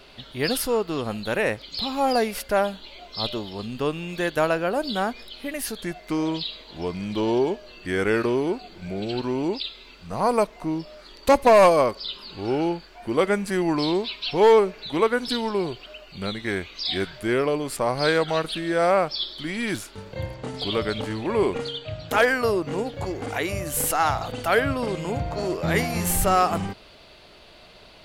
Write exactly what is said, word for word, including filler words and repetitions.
ಎಣಿಸೋದು ಅಂದರೆ ಬಹಳ ಇಷ್ಟ. ಅದು ಒಂದೊಂದೇ ದಳಗಳನ್ನ ಎಣಿಸುತ್ತಿತ್ತು. ಒಂದು, ಎರಡು, ಮೂರು, ನಾಲ್ಕು. ತಪಾಕ್! ಓ ಗುಲಗಂಜಿ ಹುಳು, ಓ ಗುಲಗಂಜಿ ಹುಳು, ನನಗೆ ಎದ್ದೇಳಲು ಸಹಾಯ ಮಾಡ್ತೀಯಾ ಪ್ಲೀಸ್? ಗುಲಗಂಜಿ ಹುಳು ತಳ್ಳು ನೂಕು ಐಸಾ, ತಳ್ಳು ನೂಕು ಐಸಾ.